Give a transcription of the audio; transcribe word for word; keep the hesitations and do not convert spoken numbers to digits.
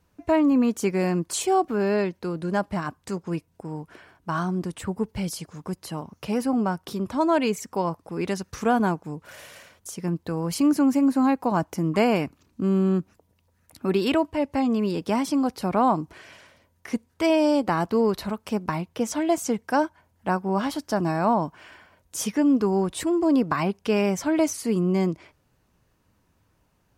팔님이 지금 취업을 또 눈앞에 앞두고 있고 마음도 조급해지고 그쵸? 계속 막 긴 터널이 있을 것 같고 이래서 불안하고 지금 또 싱숭생숭할 것 같은데 음, 우리 일오팔팔님이 얘기하신 것처럼 그때 나도 저렇게 맑게 설렜을까? 라고 하셨잖아요. 지금도 충분히 맑게 설렐 수 있는